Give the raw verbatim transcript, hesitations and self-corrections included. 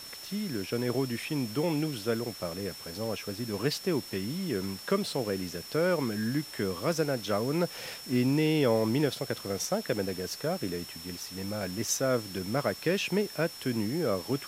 Le jeune héros du film dont nous allons parler à présent a choisi de rester au pays. Comme son réalisateur, Luc Razanadjaone est né en mille neuf cent quatre-vingt-cinq à Madagascar. Il a étudié le cinéma à l'E S A V de Marrakech, mais a tenu à retourner